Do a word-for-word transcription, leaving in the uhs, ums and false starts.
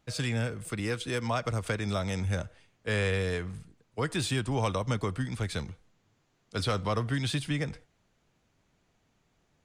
Selina, fordi jeg, jeg mig har fat i en lang ende her. Øh, rygtet siger, at du har holdt op med at gå i byen, for eksempel. Altså, var du i byen sidste weekend?